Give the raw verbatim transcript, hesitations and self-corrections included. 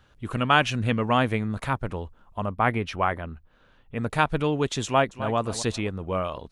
You can imagine him arriving in the capital on a baggage wagon, in the capital which is like no other city in the world.